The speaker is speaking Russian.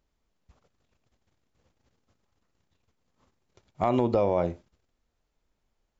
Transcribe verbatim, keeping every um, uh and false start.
а ну давай